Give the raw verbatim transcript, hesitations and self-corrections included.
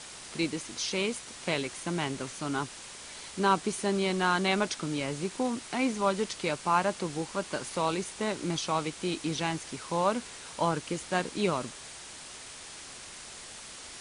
trideset šest Felixa Mendelsona. Napisan je na nemačkom jeziku, a izvođački aparat obuhvata soliste, mešoviti i ženski hor, orkestar i orgu.